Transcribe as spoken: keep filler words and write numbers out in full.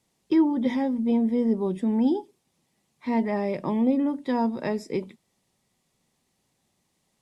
It would have been visible to me, had I only looked up as it